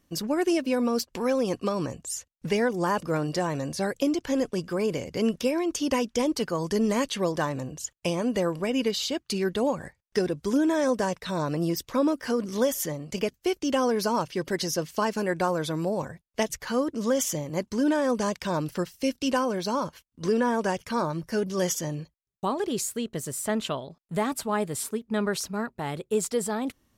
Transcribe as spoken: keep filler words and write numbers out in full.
is worthy of your most brilliant moments. Their lab-grown diamonds are independently graded and guaranteed identical to natural diamonds, and they're ready to ship to your door. Go to Blue Nile dot com and use promo code LISTEN to get fifty dollars off your purchase of five hundred dollars or more. That's code LISTEN at Blue Nile dot com for fifty dollars off. Blue Nile dot com, code LISTEN. Quality sleep is essential. That's why the Sleep Number Smart Bed is designed